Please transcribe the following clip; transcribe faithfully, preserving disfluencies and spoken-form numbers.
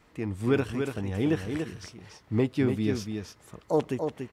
teenwoordigheid van die Heilige Gees met jou wees vir altyd